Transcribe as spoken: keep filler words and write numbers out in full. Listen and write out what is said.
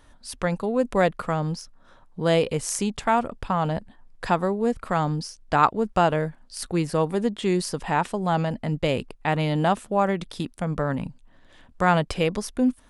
sprinkle with breadcrumbs, lay a sea trout upon it, cover with crumbs, dot with butter, squeeze over the juice of half a lemon, and bake, adding enough water to keep from burning. Brown a tablespoonful